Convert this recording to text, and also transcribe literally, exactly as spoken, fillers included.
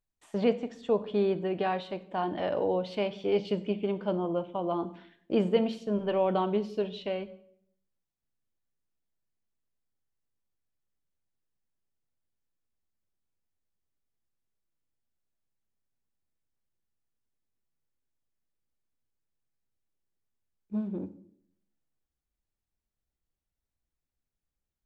Jetix çok iyiydi gerçekten. E, o şey e, çizgi film kanalı falan. İzlemişsindir oradan bir sürü şey. Hı hı.